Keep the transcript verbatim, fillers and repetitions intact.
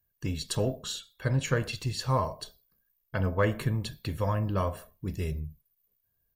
These talks penetrated his heart and awakened divine love within.